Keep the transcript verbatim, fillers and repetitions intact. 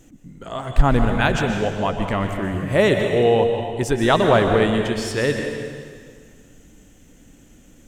I can't even imagine what might be going through your head. Or is it the other way where you just said,